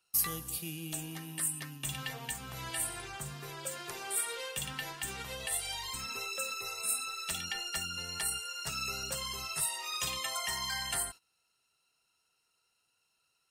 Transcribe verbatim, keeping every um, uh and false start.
सखी